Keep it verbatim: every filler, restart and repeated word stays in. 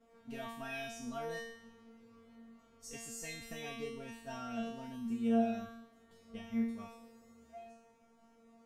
get off my ass and learn it. It's the same thing I did with uh, learning the, uh, yeah, Hair twelve.